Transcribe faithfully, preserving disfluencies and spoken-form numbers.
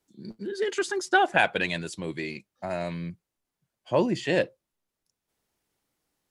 there's interesting stuff happening in this movie. Um, holy shit.